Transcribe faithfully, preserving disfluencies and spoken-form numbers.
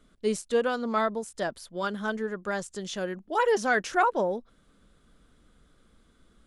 They stood on the marble steps, one hundred abreast, and shouted, "What is our trouble?"